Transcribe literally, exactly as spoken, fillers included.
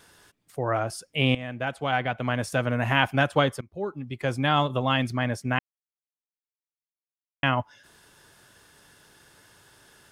for us. And that's why I got the minus seven and a half. And that's why it's important, because now the line's minus nine now.